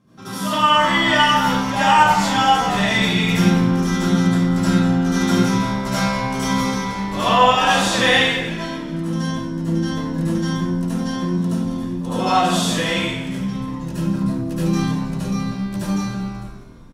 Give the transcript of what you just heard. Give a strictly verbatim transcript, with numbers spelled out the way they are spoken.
Sorry, I forgot your name. Oh, what a shame. Oh, what a shame.